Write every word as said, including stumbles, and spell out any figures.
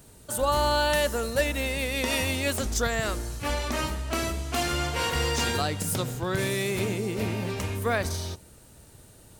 That's why the lady is a tramp. She likes the free, fresh